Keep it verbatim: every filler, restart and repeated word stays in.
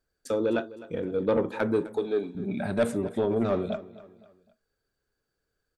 ولا لا؟ يعني الإدارة بتحدد كل الأهداف المطلوبة منها ولا لا؟